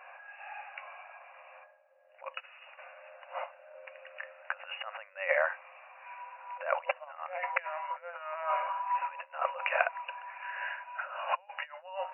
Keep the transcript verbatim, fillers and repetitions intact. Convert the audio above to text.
Whoops. Because there's something there that we did not, that we did not look at.